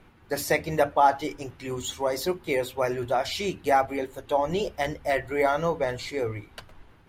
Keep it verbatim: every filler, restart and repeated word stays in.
The Seconda Parte includes Roy Surqueres, Walid Ashi, Gabriele Fatoni and Adriano Banchieri.